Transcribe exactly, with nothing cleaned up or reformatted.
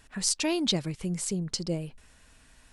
How strange everything seemed today.